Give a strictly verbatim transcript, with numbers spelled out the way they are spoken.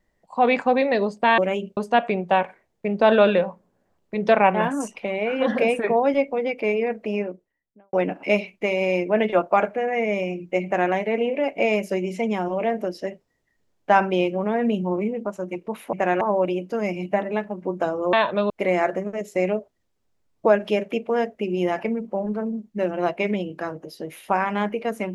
Hobby, hobby, me gusta, Por ahí. me gusta pintar. Pinto al óleo, pinto Ah, ranas. ok, ok, Sí. oye, oye, qué divertido. No, bueno, este, bueno, yo aparte de, de estar al aire libre, eh, soy diseñadora, entonces también uno de mis hobbies, mi pasatiempo favorito es estar en la computadora, Ah, me gusta. crear desde cero cualquier tipo de actividad que me pongan, de verdad que me encanta. Soy fanática